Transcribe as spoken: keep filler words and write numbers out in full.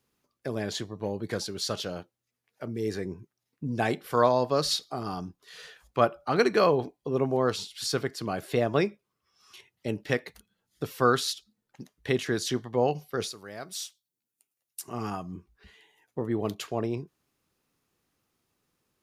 Atlanta Super Bowl because it was such a amazing night for all of us. Um, but I'm going to go a little more specific to my family and pick the first Patriots Super Bowl versus the Rams, um, where we won twenty